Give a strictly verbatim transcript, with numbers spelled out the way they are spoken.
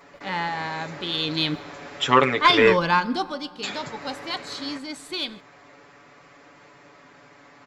Eh, bene. Ciorne Allora, dopodiché, dopo queste accise, sempre